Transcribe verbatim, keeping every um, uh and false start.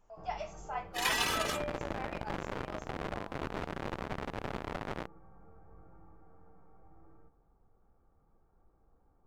Yeah, it's a cycle. It's a very unstable cycle.